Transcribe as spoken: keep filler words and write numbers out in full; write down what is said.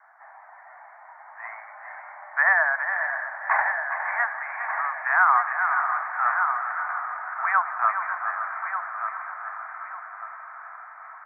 bed can be moved down with some wheel stuff in there. Wheel stuff in there.